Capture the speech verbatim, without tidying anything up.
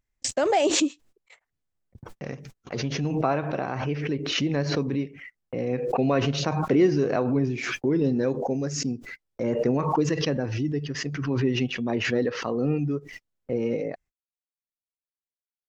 também. É, a gente não para para refletir, né, sobre é, como a gente está preso a algumas escolhas, né, ou como, assim, é, tem uma coisa que é da vida que eu sempre vou ver gente mais velha falando, é,